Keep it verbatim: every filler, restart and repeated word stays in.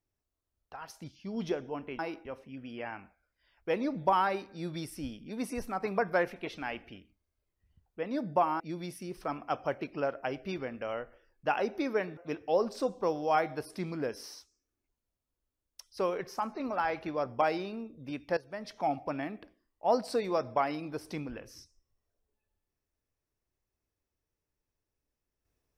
That's the huge advantage of U V M. When you buy U V C, U V C is nothing but verification I P. When you buy U V C from a particular I P vendor, the I P vendor will also provide the stimulus. So it's something like you are buying the test bench component, also you are buying the stimulus.